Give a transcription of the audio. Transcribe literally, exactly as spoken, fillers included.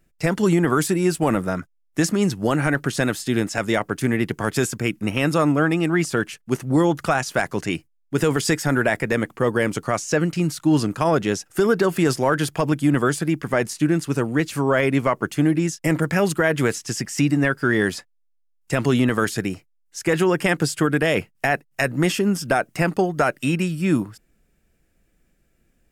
Temple University is one of them. This means one hundred percent of students have the opportunity to participate in hands-on learning and research with world-class faculty. With over six hundred academic programs across seventeen schools and colleges, Philadelphia's largest public university provides students with a rich variety of opportunities and propels graduates to succeed in their careers. Temple University. Schedule a campus tour today at admissions dot temple dot e d u.